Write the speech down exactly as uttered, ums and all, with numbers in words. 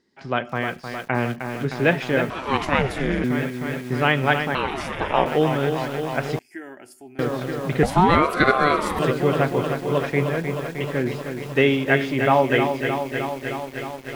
light science, and with Celestia, we try to design light science almost as secure as full nodes, because secure type of blockchain, because they actually validate